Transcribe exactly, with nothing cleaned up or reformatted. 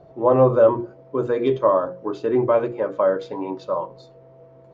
One of them, with a guitar, were sitting by the campfire singing songs.